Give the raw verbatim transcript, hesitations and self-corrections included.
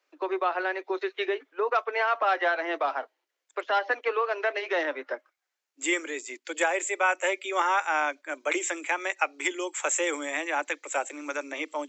को भी बाहर लाने की कोशिश की गई, लोग अपने आप आ जा रहे हैं बाहर, प्रशासन के लोग अंदर नहीं गए हैं अभी तक। जी अमरीश जी, तो जाहिर सी बात है कि वहाँ बड़ी संख्या में अब भी लोग फंसे हुए हैं जहाँ तक प्रशासनिक मदद नहीं पहुँच